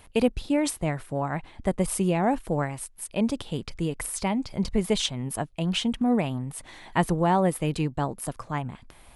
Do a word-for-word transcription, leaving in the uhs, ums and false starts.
It appears, therefore, that the Sierra forests indicate the extent and positions of ancient moraines as well as they do belts of climate.